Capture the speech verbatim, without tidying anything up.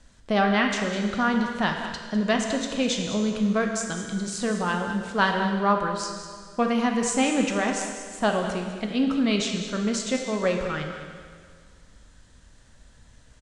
They are naturally inclined to theft, and the best education only converts them into servile and flattering robbers, for they have the same address, subtlety, and inclination for mischief or rapine.